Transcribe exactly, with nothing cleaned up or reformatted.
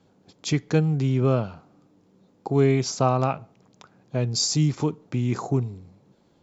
Chicken Liver Kueh Salat and seafood Bee Hoon